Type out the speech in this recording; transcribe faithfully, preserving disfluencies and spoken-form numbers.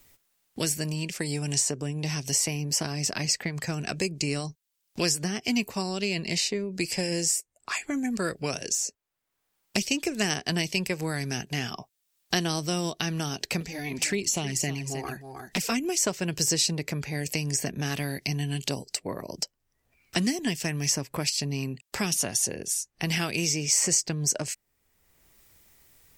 Was the need for you and a sibling to have the same size ice cream cone a big deal? Was that inequality an issue? Because I remember it was. I think of that and I think of where I'm at now. And although I'm not comparing treat size anymore, I find myself in a position to compare things that matter in an adult world. And then I find myself questioning processes and how easy systems of